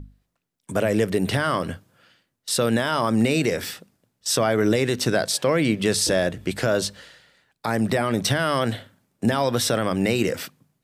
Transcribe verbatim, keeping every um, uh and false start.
but I lived in town. So now I'm native. So I related to that story you just said because I'm down in town. Now all of a sudden I'm native.